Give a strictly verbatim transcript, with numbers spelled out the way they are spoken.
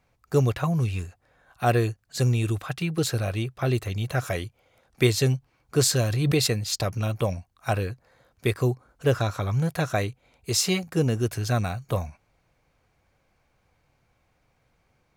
गोमोथाव नुयो आरो जोंनि रुफाथि बोसोरारि फालिथायनि थाखाय बेजों गोसोआरि बेसेन सिथाबना दं आरो बेखौ रोखा खालामनो थाखाय एसे गोनो-गोथो जाना दं।